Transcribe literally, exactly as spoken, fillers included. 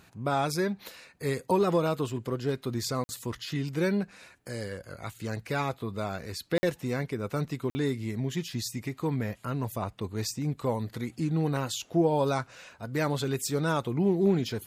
base. Eh, ho lavorato sul progetto di Sounds for Children, eh, affiancato da esperti e anche da tanti colleghi e musicisti che con me hanno fatto questi incontri in una scuola. Abbiamo selezionato, l'Unicef